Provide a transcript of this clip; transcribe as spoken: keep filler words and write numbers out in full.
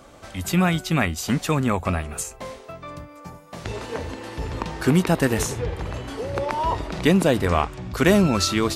一枚一枚慎重に行います。組み立てです。現在ではクレーンを使用して